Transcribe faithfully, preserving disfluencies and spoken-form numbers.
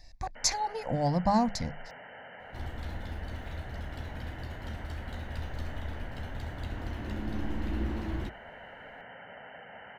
But tell me all about it.